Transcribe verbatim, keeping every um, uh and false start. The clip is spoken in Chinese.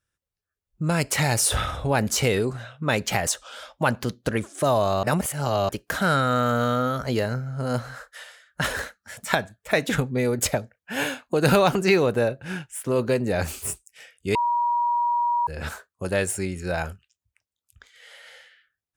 My test one two, my test one two three four， 两百四的看，哎呀，呃，惨，太久没有讲，我都忘记我的 slogan 讲有的，我再试一次啊。